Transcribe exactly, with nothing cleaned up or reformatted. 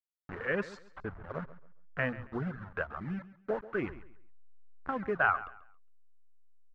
Yes, said the other, and we're done for thieving. Now get out.